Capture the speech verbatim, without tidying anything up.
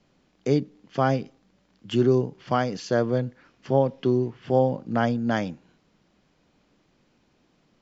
eight five zero five seven four two four nine nine